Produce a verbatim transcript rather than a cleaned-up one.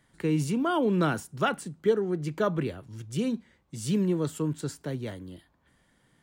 Зима у нас двадцать первого декабря, в день зимнего солнцестояния.